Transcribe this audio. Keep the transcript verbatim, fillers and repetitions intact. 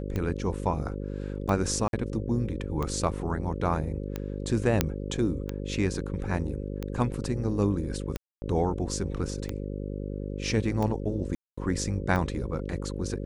pillage or fire, by the side of the wounded who are suffering or dying. To them, too, she is a companion, comforting the lowliest with adorable simplicity, shedding on all the increasing bounty of her exquisite